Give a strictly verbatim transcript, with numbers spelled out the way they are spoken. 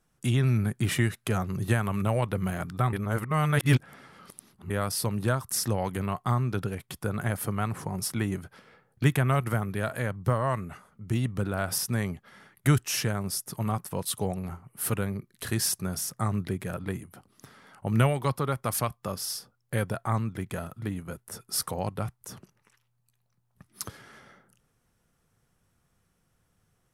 in i kyrkan genom nådemedlen som hjärtslagen och andedräkten är för människans liv. Lika nödvändiga är bön, bibelläsning, gudstjänst och nattvardsgång för den kristnes andliga liv. Om något av detta fattas är det andliga livet skadat.